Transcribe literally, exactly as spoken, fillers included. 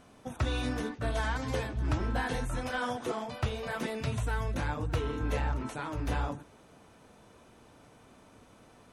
Sound out, sound out.